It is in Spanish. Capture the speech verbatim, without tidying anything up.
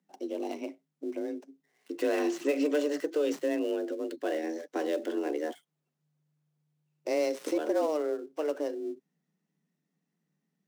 Y yo la dejé, simplemente. ¿Qué situaciones que tuviste en algún momento con tu pareja en ese espacio de personalizar? Eh, sí, pero por lo que...